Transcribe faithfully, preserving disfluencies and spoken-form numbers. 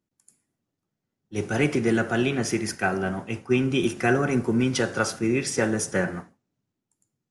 Le pareti della pallina si riscaldano e quindi il calore incomincia a trasferirsi all'esterno.